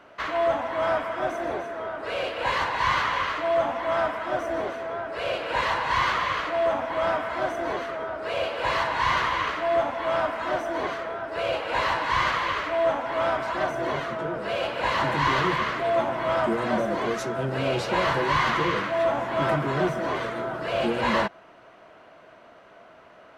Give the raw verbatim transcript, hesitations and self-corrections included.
You can do anything.